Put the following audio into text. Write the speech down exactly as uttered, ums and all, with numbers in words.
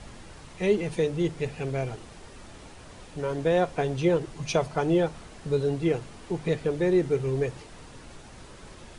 Ey efendiyê pêxemberan, menbeya qenciyan û çavkaniya bilindiyan û pêxemberê bi rûmet